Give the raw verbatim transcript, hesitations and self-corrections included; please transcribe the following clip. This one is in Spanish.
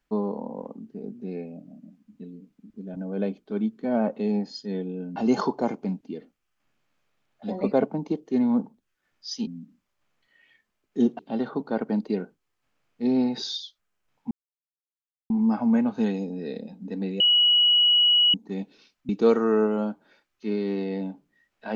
de, de, de, de la novela histórica es el Alejo Carpentier. Alejo Alejo. Carpentier tiene un... Sí. El Alejo Carpentier es más o menos de, de, de media... editor que